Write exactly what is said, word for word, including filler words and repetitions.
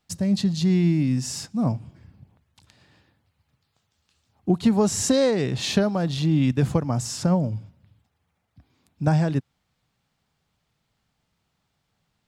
assistente diz, não, o que você chama de deformação, na realidade,